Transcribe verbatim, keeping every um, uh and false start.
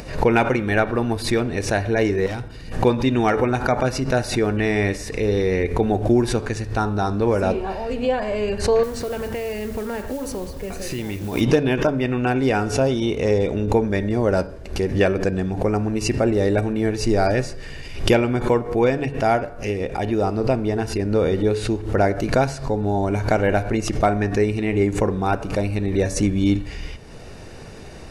con la primera promoción, esa es la idea. Continuar con las capacitaciones eh, como cursos que se están dando, ¿verdad? Sí, hoy día eh, son solamente en forma de cursos. Que se... Sí mismo, y tener también una alianza y eh, un convenio, ¿verdad? Que ya lo tenemos con la municipalidad y las universidades, que a lo mejor pueden estar eh, ayudando también haciendo ellos sus prácticas, como las carreras principalmente de ingeniería informática, ingeniería civil,